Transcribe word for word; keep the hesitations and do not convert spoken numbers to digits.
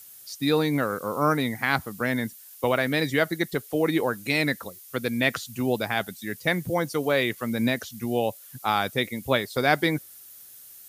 stealing or, or earning half of Brandon's. But what I meant is you have to get to forty organically for the next duel to happen. So you're ten points away from the next duel uh, taking place. So that being